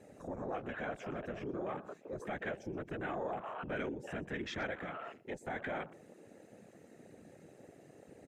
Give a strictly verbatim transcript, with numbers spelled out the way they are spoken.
خۆڵات دەکات چونەتە ژوورەوە ئێستاکە چونەتە ناوەوە بەرەو سەنتەری شارەکە ئێستاکە